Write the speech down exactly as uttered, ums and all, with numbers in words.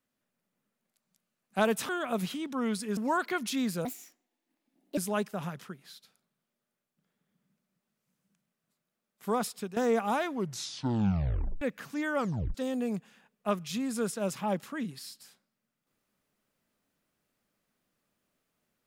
At a time of Hebrews, is work of Jesus is like the high priest. For us today, I would say a clear understanding of Jesus as high priest